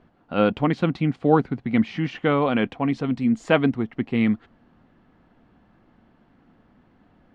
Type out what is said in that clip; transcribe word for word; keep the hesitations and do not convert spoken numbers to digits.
a twenty seventeen fourth, which became Shushko, and a twenty seventeen seventh, which became